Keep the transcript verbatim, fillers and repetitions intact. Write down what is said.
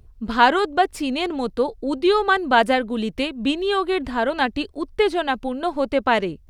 ভারত বা চীনের মতো উদীয়মান বাজারগুলিতে বিনিয়োগের ধারণাটি উত্তেজনাপূর্ণ হতে পারে।